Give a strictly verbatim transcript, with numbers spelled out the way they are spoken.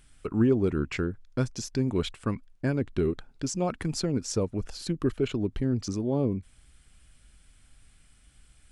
But real literature, as distinguished from anecdote, does not concern itself with superficial appearances alone.